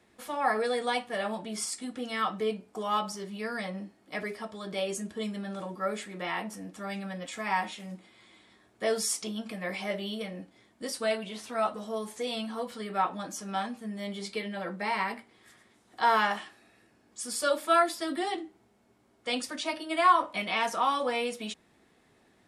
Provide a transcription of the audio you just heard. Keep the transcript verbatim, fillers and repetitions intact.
Far, I really like that I won't be scooping out big globs of urine every couple of days and putting them in little grocery bags and throwing them in the trash, and those stink and they're heavy, and this way we just throw out the whole thing, hopefully about once a month, and then just get another bag. Uh, so, so far, so good. Thanks for checking it out, and as always, be sure